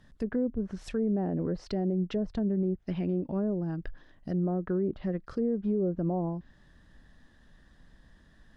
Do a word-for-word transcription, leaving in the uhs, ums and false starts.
The group of the three men were standing just underneath the hanging oil lamp, and Marguerite had a clear view of them all.